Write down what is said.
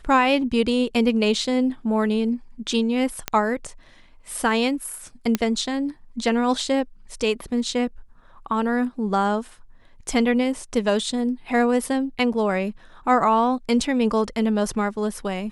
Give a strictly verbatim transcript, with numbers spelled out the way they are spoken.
Pride, beauty, indignation, mourning, genius, art, science, invention, generalship, statesmanship, honor, love, tenderness, devotion, heroism, and glory are all intermingled in a most marvelous way.